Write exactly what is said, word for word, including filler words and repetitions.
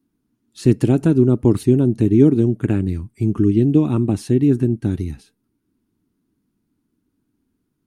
Se trata de una porción anterior de un cráneo, incluyendo ambas series dentarias.